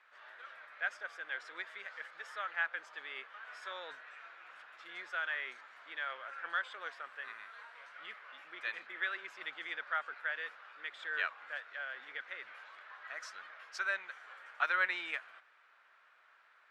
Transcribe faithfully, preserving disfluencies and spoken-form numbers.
That stuff's in there. So if, we, if this song happens to be sold to use on a, you know, a commercial or something, mm-hmm. you, we, then, it'd be really easy to give you the proper credit, make sure yep. that uh, you get paid. Excellent. So then, are there any